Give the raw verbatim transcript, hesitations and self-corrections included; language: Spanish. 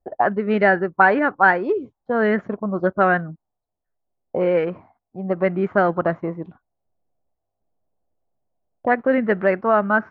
de- Mira, de país a país, yo debe ser cuando ya estaban eh, independizados, por así decirlo. ¿Qué actor interpretó a Max